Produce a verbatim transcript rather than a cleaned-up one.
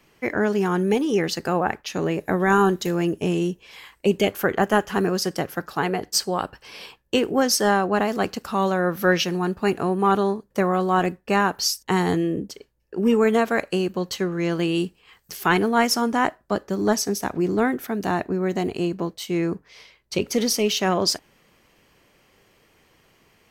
early on, many years ago, actually, around doing a a debt for, at that time, it was a debt for climate swap. It was uh, what I like to call our version one point oh model. There were a lot of gaps, and we were never able to really finalize on that. But the lessons that we learned from that, we were then able to take to the Seychelles.